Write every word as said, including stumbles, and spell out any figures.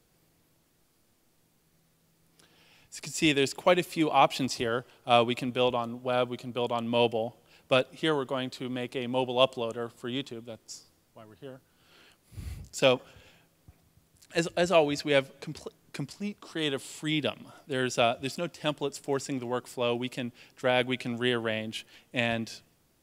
As you can see, there's quite a few options here. Uh, we can build on web, we can build on mobile, but here we're going to make a mobile uploader for YouTube. That's why we're here. So, as, as always, we have complete complete creative freedom. There's, uh, there's no templates forcing the workflow. We can drag, we can rearrange, and